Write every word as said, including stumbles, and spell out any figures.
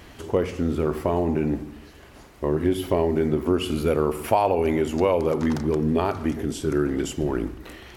Questions are found in, or is found in the verses that are following as well, that we will not be considering this morning.